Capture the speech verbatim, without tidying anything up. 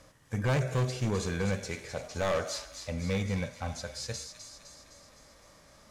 The guy thought he was a lunatic at large and made an unsuccess.